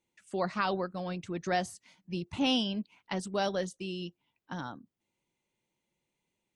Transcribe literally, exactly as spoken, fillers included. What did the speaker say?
for how we're going to address the pain as well as the um,